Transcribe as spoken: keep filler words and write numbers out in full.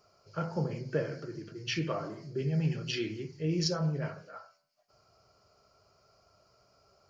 Ha come interpreti principali Beniamino Gigli e Isa Miranda.